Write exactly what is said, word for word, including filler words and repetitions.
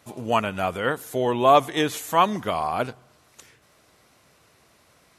one another, for love is from God.